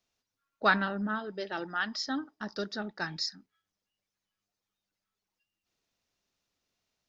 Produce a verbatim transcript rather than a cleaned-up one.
Quan el mal ve d'Almansa, a tots alcança.